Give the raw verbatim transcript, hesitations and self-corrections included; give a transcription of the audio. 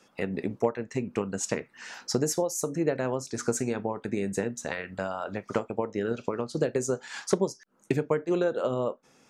an important thing to understand. So this was something that I was discussing about the enzymes, and uh, let me talk about the other point also, that is uh, suppose if a particular uh,